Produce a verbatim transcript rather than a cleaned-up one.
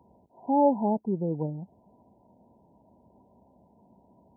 How happy they were.